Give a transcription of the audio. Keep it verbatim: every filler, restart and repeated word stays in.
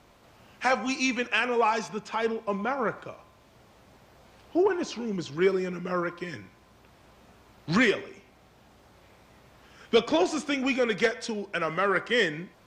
Have we even analyzed the title America? Who in this room is really an American? Really? The closest thing we're going to get to an American